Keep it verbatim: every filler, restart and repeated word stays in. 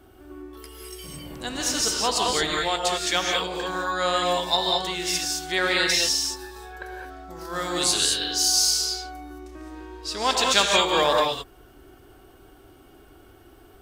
And this is a puzzle where you want to jump over uh, all of these various roses. So you want to jump over all the